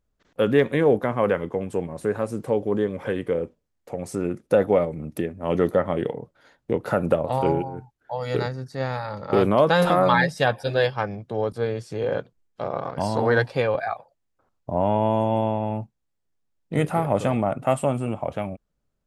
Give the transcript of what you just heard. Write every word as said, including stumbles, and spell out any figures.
呃，另因为我刚好有两个工作嘛，所以他是透过另外一个同事带过来我们店，然后就刚好有有看到，对对哦哦，原来对是这样对，啊，然后但是马来他西亚真的很多这一些呃所谓的 哦 K O L，哦，因为他对对对，好像蛮，他算是好像。